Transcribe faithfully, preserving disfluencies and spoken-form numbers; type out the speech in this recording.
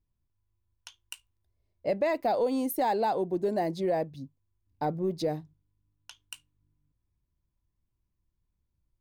Ebee ka onyeisi ala obodo Naịjirịa bi? Abuja.